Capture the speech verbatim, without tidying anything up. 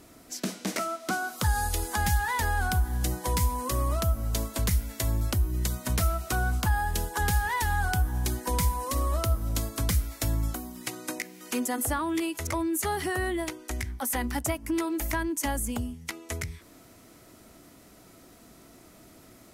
Hinterm Zaun liegt unsere Höhle aus ein paar Decken und Fantasie.